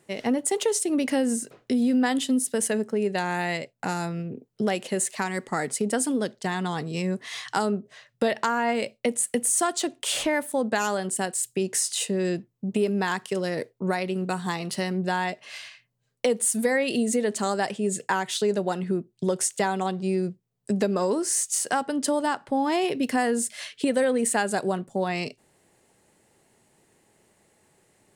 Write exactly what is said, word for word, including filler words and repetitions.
And it's interesting because you mentioned specifically that, um, like his counterparts, he doesn't look down on you. Um, but I, it's it's such a careful balance that speaks to the immaculate writing behind him that it's very easy to tell that he's actually the one who looks down on you the most up until that point, because he literally says at one point,